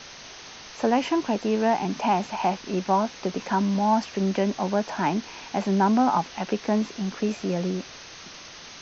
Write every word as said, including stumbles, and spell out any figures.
Selection criteria and tests have evolved to become more stringent over time as the number of applicants increased yearly.